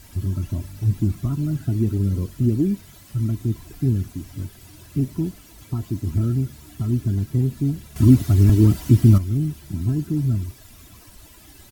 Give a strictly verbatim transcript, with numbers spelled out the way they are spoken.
És un ressò on qui us parla, Javier Olero, i avui amb aquests un artista. Echo, Patsy O'Hearn, Talita Mackenzie, Luis Paniagua i finalment Michael Knight.